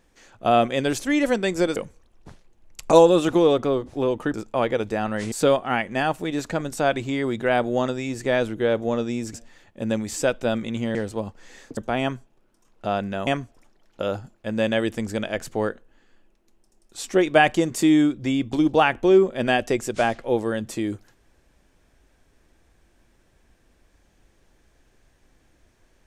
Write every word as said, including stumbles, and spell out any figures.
Um, and there's three different things that it do. Oh, those are cool little, little creepers. Oh, I got it down right here. So, all right, now if we just come inside of here, we grab one of these guys, we grab one of these, and then we set them in here as well. Bam. Uh, no. Bam. Uh, and then everything's going to export straight back into the blue, black, blue, and that takes it back over into